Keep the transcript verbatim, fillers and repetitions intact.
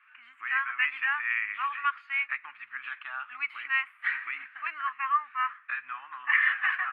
Oui, bah oui, c'était... Georges Marchais. Avec mon petit pull jacquard. Louis de Funès. Oui. Vous pouvez nous en faire un ou pas? euh, Non, non, déjà...